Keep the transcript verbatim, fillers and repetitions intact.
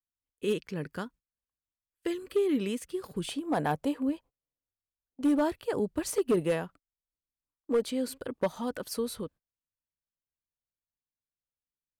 ایک لڑکا فلم کی ریلیز کی خوشی مناتے ہوئے دیوار کے اوپر سے گر گیا۔ مجھے اس پر بہت افسوس ہوتا